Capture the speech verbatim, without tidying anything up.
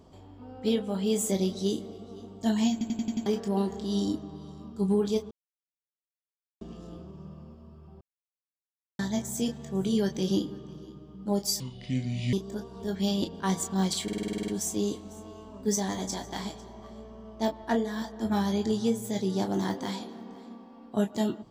फिर वही ज़िंदगी तुम्हें तुम्हारी दुआओं की कबूलियत अचानक से थोड़ी होते ही मुझसे तो तुम्हें आज़माइशों से गुजारा जाता है, तब अल्लाह तुम्हारे लिए ज़रिया बनाता है और तुम